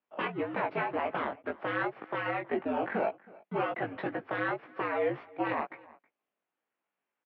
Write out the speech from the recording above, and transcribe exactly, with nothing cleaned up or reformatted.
欢迎大家来到 The Five Fire 的博客 ，Welcome to the Five Fires Blog。